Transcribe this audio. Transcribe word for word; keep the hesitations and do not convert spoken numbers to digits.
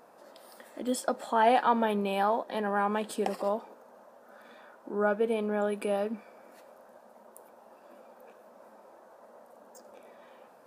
I just apply it on my nail and around my cuticle. Rub it in really good.